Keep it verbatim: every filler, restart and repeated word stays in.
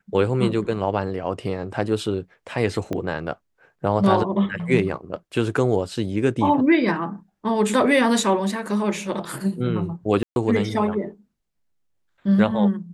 我后面就嗯，跟老板聊天，他就是他也是湖南的，然后他是湖南哦岳阳的，就是跟我是一个地哦，方。岳阳，哦，我知道岳阳的小龙虾可好吃了，嗯，我就是湖可以南岳阳，宵夜。然后嗯